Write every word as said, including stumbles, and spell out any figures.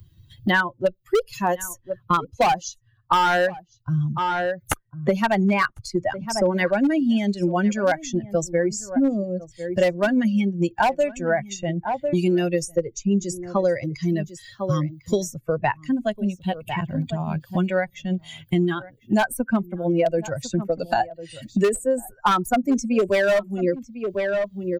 Now, the pre-cuts now, the um, plush are, um, are they have a nap to them. So when I run my hand in so one direction, it feels very smooth, very but I've run my hand in the other direction, other you can notice that it changes color and kind of color um, and pulls the fur back, kind of like when you pet a cat or a dog, one direction and not, not so comfortable in the other direction for the pet. This is um, something to be aware of when you're to be aware of when you're